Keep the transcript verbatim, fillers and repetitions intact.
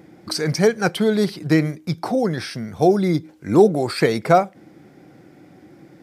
Es enthält natürlich den ikonischen Holy Logo Shaker,